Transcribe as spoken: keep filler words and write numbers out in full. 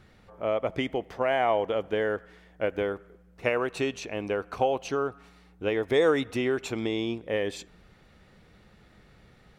uh, a people proud of their, uh, their heritage and their culture. They are very dear to me as